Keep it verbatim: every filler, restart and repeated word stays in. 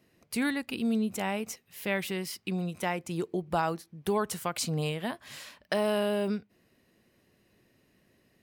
natuurlijke immuniteit versus immuniteit die je opbouwt door te vaccineren. Uh,